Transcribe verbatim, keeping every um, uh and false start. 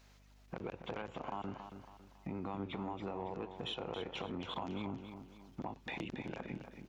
به آن هنگامی که ما ضوابط و شرایط را می‌خوانیم ما پی می‌بریم.